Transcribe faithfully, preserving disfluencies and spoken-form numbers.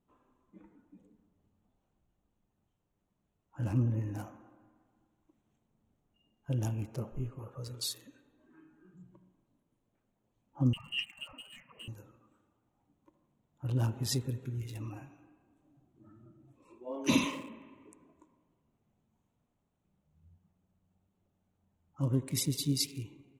Alhamdulillah, Allah की तौफीक और फजल से हम अल्लाह के जिक्र के लिए जमा है। अगर किसी चीज़ की